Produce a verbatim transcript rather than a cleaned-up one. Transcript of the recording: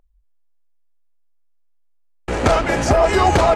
Let me tell you what